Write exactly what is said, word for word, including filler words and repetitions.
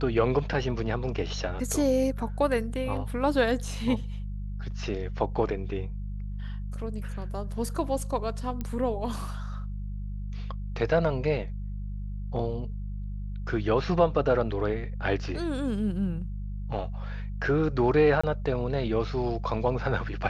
또 연금 타신 분이 한 분 계시잖아 또. 그치. 벚꽃 엔딩 어. 불러줘야지. 어. 그치. 벚꽃 엔딩. 그러니까 난 버스커 버스커가 참 부러워. 대단한 게 어 그 여수 밤바다란 노래 알지? 응응응응. 어. 그 노래 하나 때문에 여수 관광 산업이